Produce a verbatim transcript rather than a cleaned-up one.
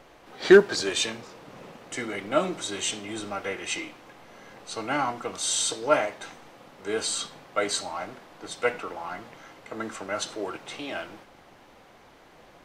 here position to a known position using my data sheet. So now I'm going to select this baseline, this vector line coming from S four to ten,